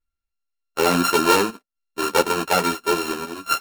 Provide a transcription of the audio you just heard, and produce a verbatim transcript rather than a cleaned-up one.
L'any següent es va trencar victòriament.